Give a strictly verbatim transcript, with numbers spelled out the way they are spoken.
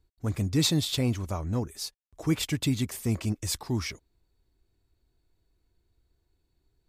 When conditions change without notice, quick strategic thinking is crucial.